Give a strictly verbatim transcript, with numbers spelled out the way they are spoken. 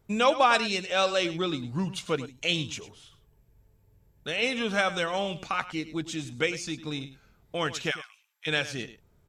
nobody in L A really roots for the Angels. The Angels have their own pocket, which is basically Orange County, and that's it.